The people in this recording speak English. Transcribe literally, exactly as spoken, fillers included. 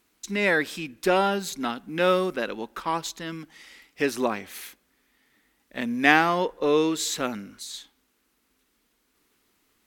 snare, he does not know that it will cost him his life. And now, O sons,